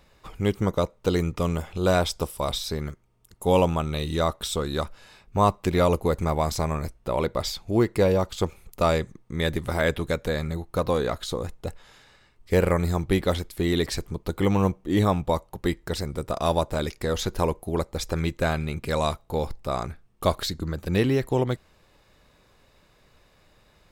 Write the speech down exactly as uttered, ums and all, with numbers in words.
Nyt mä kattelin ton Last of Usin kolmannen jakson ja mä ajattelin alkuun, että mä vaan sanon, että olipas huikea jakso, tai mietin vähän etukäteen ennen kuin katoin jaksoa, että kerron ihan pikaset fiilikset, mutta kyllä mun on ihan pakko pikkasen tätä avata, eli jos et halua kuulla tästä mitään, niin kelaa kohtaan kaksikymmentäneljä kolme.